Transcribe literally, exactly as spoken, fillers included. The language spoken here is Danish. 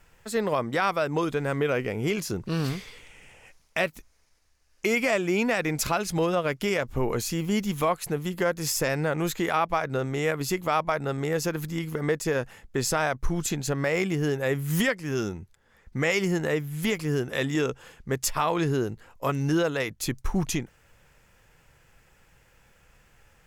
også indrømme, jeg har været imod den her midterregering hele tiden, mm-hmm. at ikke alene er det en træls måde at regere på, at sige, vi er de voksne, vi gør det sande, og nu skal I arbejde noget mere. Hvis I ikke vil arbejde noget mere, så er det, fordi I ikke vil være med til at besejre Putin, så mageligheden er i virkeligheden, mageligheden er i virkeligheden allieret med tavligheden og nederlag til Putin.